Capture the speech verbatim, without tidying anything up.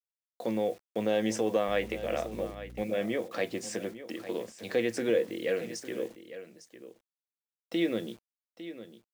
このお悩み相談相手からのお悩みを解決するっていうことをにかげつぐらいでやるんですけどっていうのに